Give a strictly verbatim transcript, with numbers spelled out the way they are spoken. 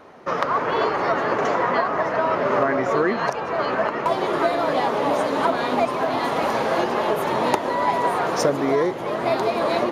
ninety-three. seventy-eight.